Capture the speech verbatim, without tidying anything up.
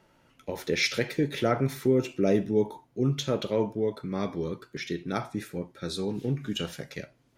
Auf der Strecke Klagenfurt–Bleiburg–Unterdrauburg–Marburg besteht nach wie vor Personen- und Güterverkehr.